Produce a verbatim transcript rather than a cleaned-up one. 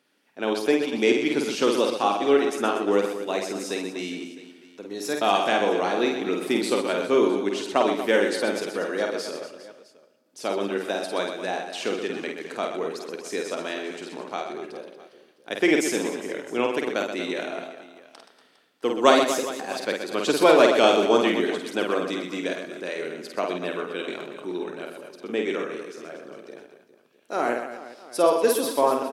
And I was thinking maybe because the show's less popular, it's not worth licensing the the music, uh, Fab O'Reilly, you know, the theme song by The Who, which is probably very expensive for every episode. So I wonder if that's why that show didn't make the cut, whereas like C S I Miami, which is more popular, did. I think it's similar here. We don't think about the uh, the rights aspect as much. That's why like uh, The Wonder Years was never on D V D back in the day, and it's probably never going to be on Hulu or Netflix. But maybe it already is, and I have no idea. All right. So this was fun.